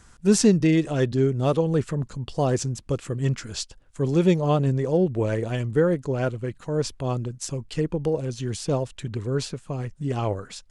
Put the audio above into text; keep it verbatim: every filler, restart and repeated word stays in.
This indeed I do not only from complaisance but from interest, for living on in the old way I am very glad of a correspondent so capable as yourself to diversify the hours.